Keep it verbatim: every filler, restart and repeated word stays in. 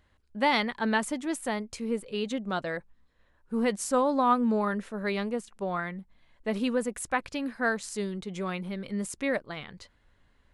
Then a message was sent to his aged mother, who had so long mourned for her youngest born, that he was expecting her soon to join him in the spirit land.